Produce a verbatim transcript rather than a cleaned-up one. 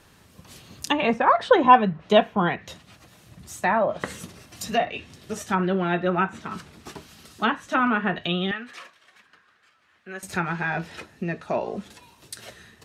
Okay, so I actually have a different stylist today, this time than what I did last time. Last time I had Anne, and this time I have Nicole.